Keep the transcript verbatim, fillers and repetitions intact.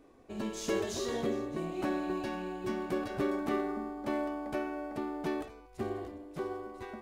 就是你。